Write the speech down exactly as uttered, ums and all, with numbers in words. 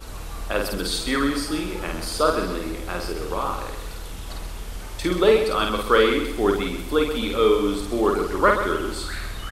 as mysteriously and suddenly as it arrived. Too late, I'm afraid, for the flaky O's board of directors,